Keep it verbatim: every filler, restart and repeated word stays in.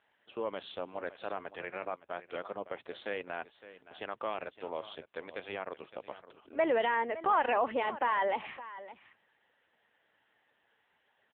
Suomessa on monet sadan metrin radat päättyy aika nopeasti seinään. Siinä on kaarre tulos sitten. Miten se jarrutus tapahtuu? Me lyödään kaarreohjaan päälle.